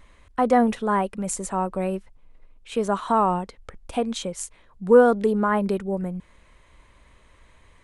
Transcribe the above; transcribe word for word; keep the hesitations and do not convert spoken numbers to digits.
I don't like Missus Hargrave. She is a hard, pretentious, worldly-minded woman.